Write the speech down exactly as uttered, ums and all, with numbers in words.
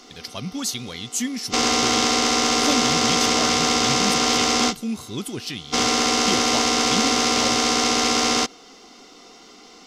的传播行为均属违规。欢迎与九二零语音工作室沟通合作事宜，电话零五幺。